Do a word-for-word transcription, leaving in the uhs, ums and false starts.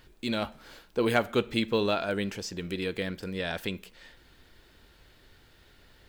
you know, that we have good people that are interested in video games. And yeah, I think